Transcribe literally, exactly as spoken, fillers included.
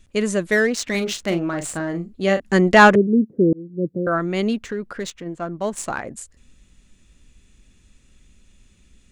It is a very strange thing, my son, yet undoubtedly true, that there are many true Christians on both sides.